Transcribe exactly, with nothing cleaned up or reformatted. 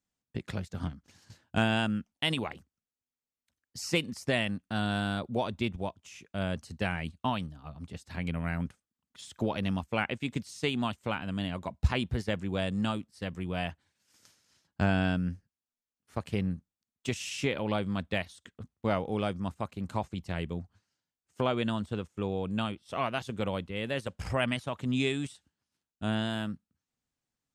bit close to home. Um, anyway, since then, uh, what I did watch uh, today, I know, I'm just hanging around, squatting in my flat. If you could see my flat in a minute, I've got papers everywhere, notes everywhere, um, fucking just shit all over my desk, well, all over my fucking coffee table, flowing onto the floor, notes. Oh, that's a good idea. There's a premise I can use. Um,